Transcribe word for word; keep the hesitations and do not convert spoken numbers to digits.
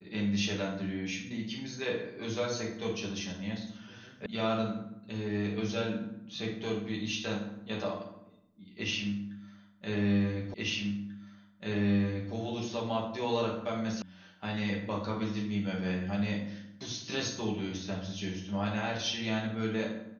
endişelendiriyor. Şimdi ikimiz de özel sektör çalışanıyız. Hı hı. Yarın e, özel sektör bir işten ya da eşim e, eşim e, kovulursa maddi olarak ben mesela hani bakabildir miyim eve? Hani bu stres de oluyor istemsizce üstüme. Hani her şey yani böyle